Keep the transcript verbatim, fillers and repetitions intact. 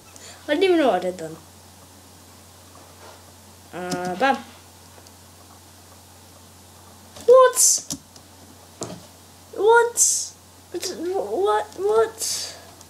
Vad dimmi otetaan? Uh, bam. What? What? What? What?